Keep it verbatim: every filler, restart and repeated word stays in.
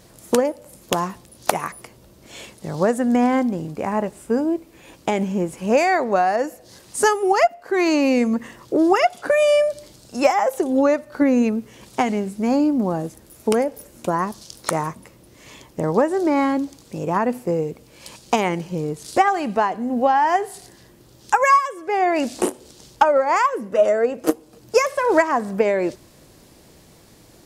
Flip, flap, jack. There was a man named Out of Food, and his hair was some whipped cream. Whipped cream? Yes, whipped cream. And his name was Flip, flap, jack. There was a man made out of food, and his belly button was a raspberry. A raspberry? Yes, a raspberry.